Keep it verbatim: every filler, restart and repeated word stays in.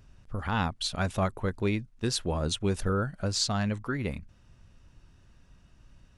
Perhaps, I thought quickly, this was, with her, a sign of greeting.